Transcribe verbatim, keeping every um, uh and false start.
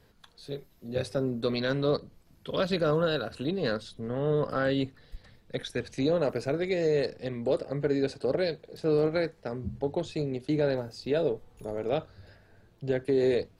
Sí, ya están dominando todas y cada una de las líneas. No hay excepción, a pesar de que en bot han perdido esa torre. Esa torre tampoco significa demasiado, la verdad, ya que